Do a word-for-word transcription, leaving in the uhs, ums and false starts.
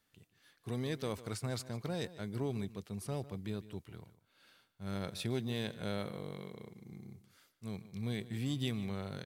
Кроме этого, в Красноярском крае огромный потенциал по биотопливу. Сегодня ну, мы видим